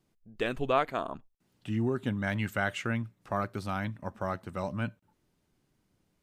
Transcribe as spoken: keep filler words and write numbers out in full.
dental dot com. Do you work in manufacturing, product design, or product development?